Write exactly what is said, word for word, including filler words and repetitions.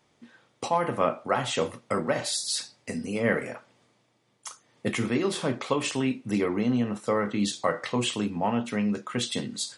part of a rash of arrests in the area. It reveals how closely the Iranian authorities are closely monitoring the Christians